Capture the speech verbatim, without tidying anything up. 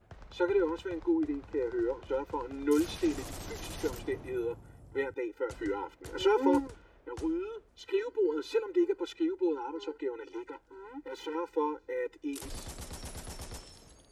Så kan det også være en god idé, kan jeg høre, at sørge for at nulstille de fysiske omstændigheder hver dag før fyreaften. Og sørge for at rydde skrivebordet, selvom det ikke er på skrivebordet, arbejdsopgaverne ligger. At sørge for, at ens